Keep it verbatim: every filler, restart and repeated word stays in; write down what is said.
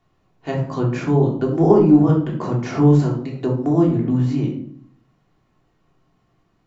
have control. The more you want to control something, the more you lose it.